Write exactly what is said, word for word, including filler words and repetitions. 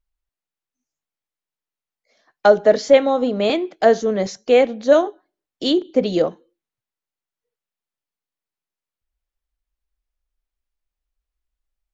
El tercer moviment és un scherzo i trio.